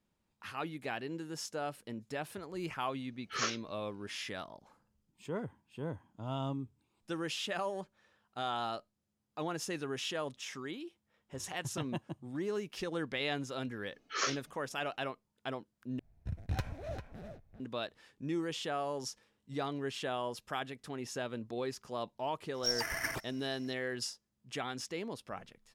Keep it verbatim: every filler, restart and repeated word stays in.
how you got into this stuff, and definitely how you became a Rochelle. Sure, sure. Um, the Rochelle, uh, I want to say the Rochelle tree has had some really killer bands under it, and of course, I don't, I don't, I don't know, but New Rochelle's, Young Rochelle's, Project twenty-seven, Boys Club, all killer, and then there's John Stamos Project.